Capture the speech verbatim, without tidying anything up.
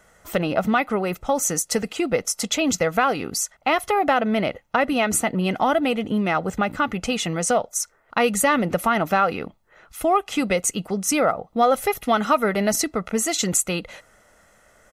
of microwave pulses to the qubits to change their values. After about a minute, I B M sent me an automated email with my computation results. I examined the final value. Four qubits equaled zero, while a fifth one hovered in a superposition state